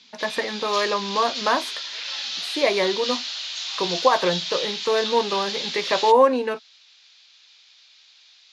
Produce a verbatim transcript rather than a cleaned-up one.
está haciendo Elon Musk, sí hay algunos, como cuatro en, to- en todo el mundo, entre Japón y Norteamérica.